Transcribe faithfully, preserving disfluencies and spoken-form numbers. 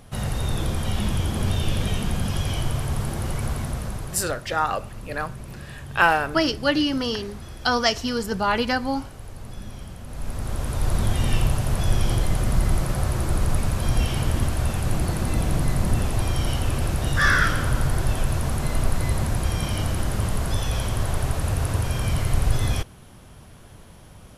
This is our job, you know? Um, Wait, what do you mean? Oh, like he was the body double?